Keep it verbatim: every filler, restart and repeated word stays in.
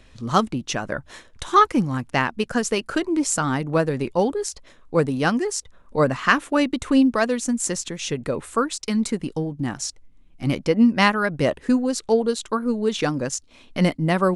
loved each other, talking like that because they couldn't decide whether the oldest or the youngest or the halfway between brothers and sisters should go first into the old nest. And it didn't matter a bit who was oldest or who was youngest, and it never